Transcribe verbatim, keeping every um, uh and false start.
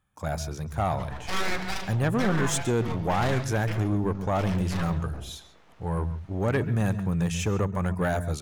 classes in college. I never understood why exactly we were plotting these numbers, or what it meant when they showed up on a graph as